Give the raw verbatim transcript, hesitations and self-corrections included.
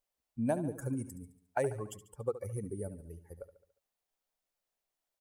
ꯅꯪꯅ ꯈꯪꯉꯤꯗꯨꯅꯤ ꯑꯩ ꯍꯧꯖꯤꯛ ꯊꯕꯛ ꯑꯍꯦꯟꯕ ꯌꯥꯝꯅ ꯂꯩ ꯍꯥꯏꯕ꯫